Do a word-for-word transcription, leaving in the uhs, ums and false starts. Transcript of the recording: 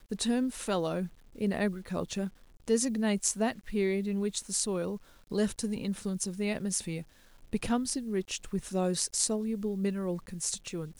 The term fallow in agriculture designates that period in which the soil, left to the influence of the atmosphere, becomes enriched with those soluble mineral constituents